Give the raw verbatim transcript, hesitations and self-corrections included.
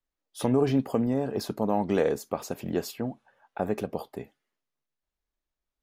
Son origine première est cependant anglaise par sa filiation avec la Portée.